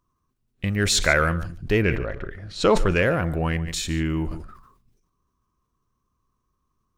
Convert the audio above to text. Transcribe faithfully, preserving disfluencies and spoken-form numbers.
in your Skyrim data directory. So for there, I'm going to